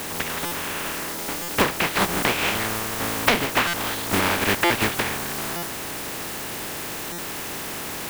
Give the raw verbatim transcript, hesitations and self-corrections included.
Empezamos, madre cayó.